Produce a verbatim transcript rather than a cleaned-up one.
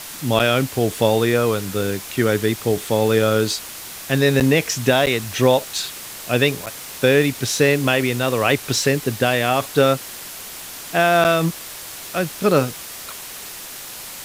my own portfolio and the Q A V portfolios. And then the next day it dropped, I think like thirty percent, maybe another eight percent the day after. Um, I've got a